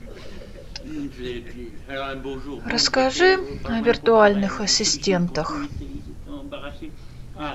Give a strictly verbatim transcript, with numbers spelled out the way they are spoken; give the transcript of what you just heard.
Расскажи о виртуальных ассистентах.